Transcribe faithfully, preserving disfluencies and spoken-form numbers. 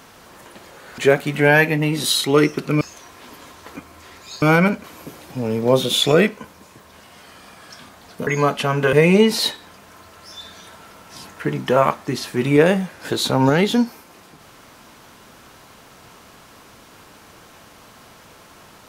Jackie Dragon, he's asleep at the moment. Well, he was asleep. Pretty much under his. Pretty dark this video for some reason.